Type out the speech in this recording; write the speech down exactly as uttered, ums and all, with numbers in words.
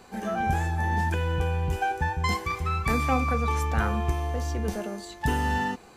I'm from Kazakhstan. Спасибо за розочки.